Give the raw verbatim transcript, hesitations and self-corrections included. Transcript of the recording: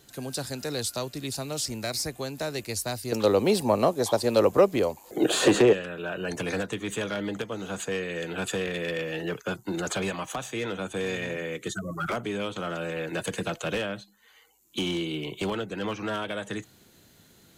Que mucha gente lo está utilizando sin darse cuenta de que está haciendo lo mismo, ¿no? Que está haciendo lo propio. Sí, sí, la, la inteligencia artificial realmente pues nos hace nos hace nuestra vida más fácil, nos hace que seamos más rápidos a la hora de, de hacer ciertas tareas y, y bueno, tenemos una característica